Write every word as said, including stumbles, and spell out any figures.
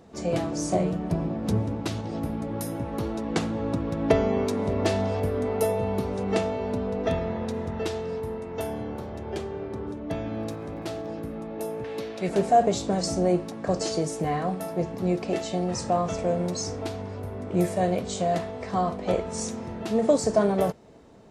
T L C. We've refurbished most of the cottages now with new kitchens, bathrooms, new furniture, carpets, and we've also done a lot